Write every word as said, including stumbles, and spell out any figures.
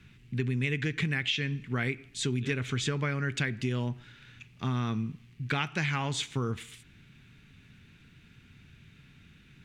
that we made a good connection, right? So we yeah. did a for sale by owner type deal. Um, got the house for